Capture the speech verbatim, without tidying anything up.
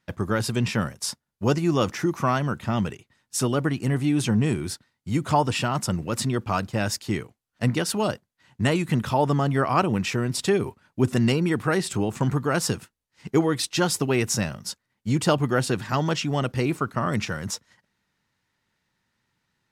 at Progressive Insurance. Whether you love true crime or comedy, celebrity interviews or news, you call the shots on what's in your podcast queue. And guess what? Now you can call them on your auto insurance too with the Name Your Price tool from Progressive. It works just the way it sounds. You tell Progressive how much you want to pay for car insurance.